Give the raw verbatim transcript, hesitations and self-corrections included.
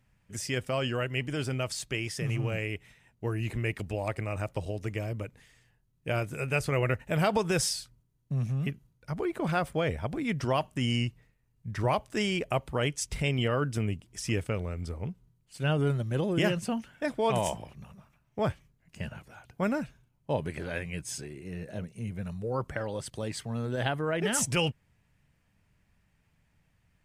The C F L, you're right. Maybe there's enough space anyway mm-hmm. where you can make a block and not have to hold the guy. But yeah, that's what I wonder. And how about this? Mm-hmm. It, how about you go halfway? How about you drop the drop the uprights ten yards in the C F L end zone? So now they're in the middle of the yeah. end zone? Yeah. Well, oh, no, no, no. What? I can't have that. Why not? Oh, because I think it's uh, I mean, even a more perilous place where they have it right it's now. It's still